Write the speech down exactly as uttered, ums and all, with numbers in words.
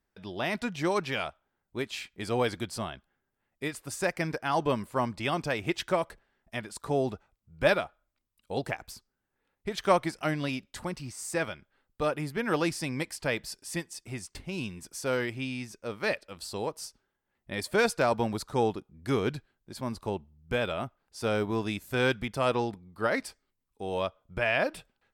Atlanta, Georgia, which is always a good sign. It's the second album from Deontay Hitchcock, and it's called Better, all caps. Hitchcock is only twenty-seven, but he's been releasing mixtapes since his teens, so he's a vet of sorts. Now, his first album was called Good, this one's called Better, so will the third be titled Great? Or Bad?